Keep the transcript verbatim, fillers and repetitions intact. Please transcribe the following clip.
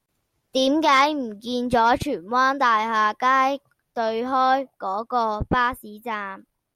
點解唔見左荃灣大廈街對開嗰個巴士站